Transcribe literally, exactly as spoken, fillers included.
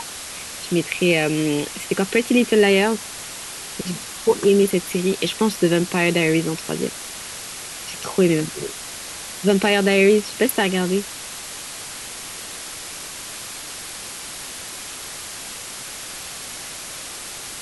Je mettrais, euh, c'était quoi, Pretty Little Liars. J'ai trop aimé cette série et je pense The Vampire Diaries en troisième. J'ai trop aimé Vampire Diaries. Je sais pas si t'as regardé.